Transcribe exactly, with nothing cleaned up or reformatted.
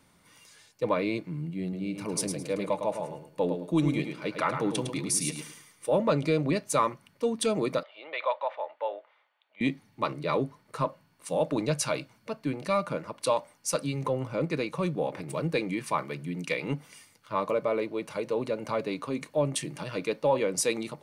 一位唔願意透露姓名嘅美國國防部官員喺簡報中表示，訪問嘅每一站都將會凸顯美國國防部與盟友及伙伴一齊不斷加強合作，實現共享嘅地區和平穩定與繁榮願景。下個禮拜你會睇到印太地區安全體系嘅多樣性以及